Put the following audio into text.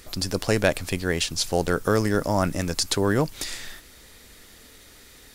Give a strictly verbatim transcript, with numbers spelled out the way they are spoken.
into the playback configurations folder earlier on in the tutorial.